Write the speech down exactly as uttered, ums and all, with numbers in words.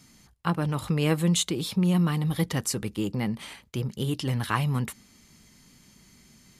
Aber noch mehr wünschte ich mir, meinem Ritter zu begegnen, dem edlen Raimund.